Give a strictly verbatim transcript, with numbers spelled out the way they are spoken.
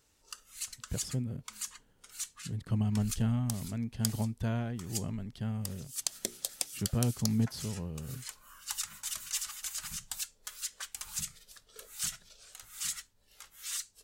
Cette personne euh, va être comme un mannequin, un mannequin grande taille ou un mannequin, euh, je sais pas, qu'on me mette sur... Euh,